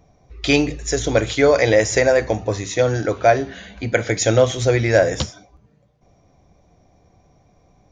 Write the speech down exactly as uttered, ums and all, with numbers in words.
King se sumergió en la escena de composición local y perfeccionó sus habilidades.